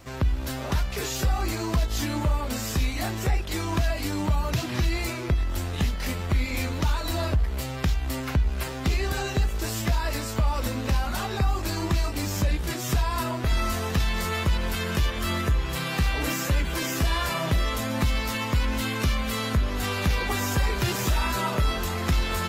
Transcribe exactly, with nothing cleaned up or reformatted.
I can show you what you wanna see and take you where you wanna be. You could be my luck. Even if the sky is falling down, I know that we'll be safe and sound. We're safe and sound. We're safe and sound.